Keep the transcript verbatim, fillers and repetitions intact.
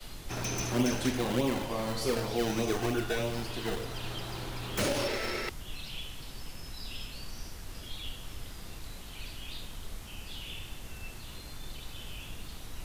I'm at two point one on fire, so a whole another one hundred thousand to go.